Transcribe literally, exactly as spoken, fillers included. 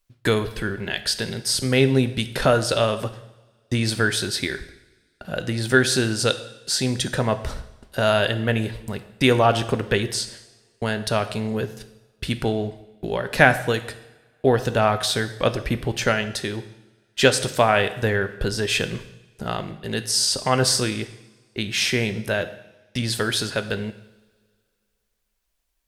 go through next, and it's mainly because of these verses here. Uh, these verses seem to come up uh, in many like theological debates when talking with people who are Catholic, Orthodox, or other people trying to justify their position. Um, and it's honestly a shame that these verses have been